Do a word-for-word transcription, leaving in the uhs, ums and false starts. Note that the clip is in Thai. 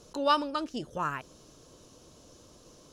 กูว่ามึงต้องขี่ควาย